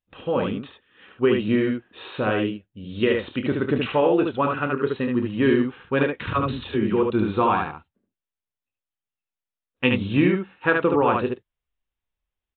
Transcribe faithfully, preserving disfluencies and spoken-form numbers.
point where you say yes, because the control is one hundred percent with you when it comes to your desire. And you have the right at